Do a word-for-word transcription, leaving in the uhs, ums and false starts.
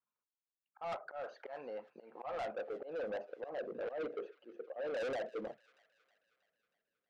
H K-skänni ning vallandatud inimeste vaheline vaidlus kisub aina ulatuma.